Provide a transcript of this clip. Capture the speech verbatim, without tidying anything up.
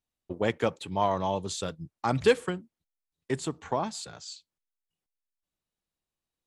wake up tomorrow and all of a sudden I'm different. It's a process.